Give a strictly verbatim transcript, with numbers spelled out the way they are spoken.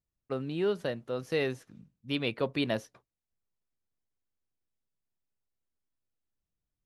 los míos, entonces dime, ¿qué opinas?